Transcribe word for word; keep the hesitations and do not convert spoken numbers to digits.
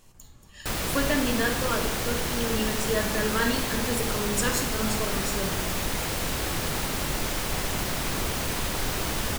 Fue candidato a doctor en la Universidad de Albany antes de comenzar su transformación.